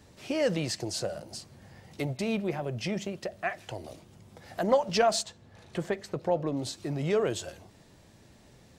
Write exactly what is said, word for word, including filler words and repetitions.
hear these concerns. Indeed, we have a duty to act on them, and not just to fix the problems in the Eurozone,